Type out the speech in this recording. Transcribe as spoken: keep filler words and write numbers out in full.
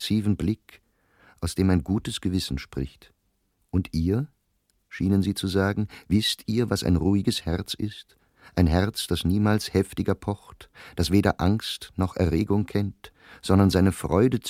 tiefen Blick, aus dem ein gutes Gewissen spricht. Und ihr, schienen sie zu sagen, wisst ihr, was ein ruhiges Herz ist? Ein Herz, das niemals heftiger pocht, das weder Angst noch Erregung kennt, sondern seine Freude